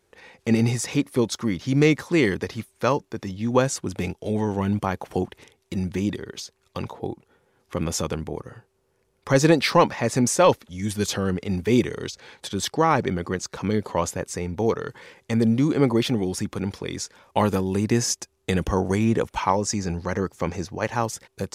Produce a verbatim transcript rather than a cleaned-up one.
And in his hate-filled screed, he made clear that he felt that the U S was being overrun by, quote, invaders, unquote, from the southern border. President Trump has himself used the term invaders to describe immigrants coming across that same border. And the new immigration rules he put in place are the latest in a parade of policies and rhetoric from his White House that's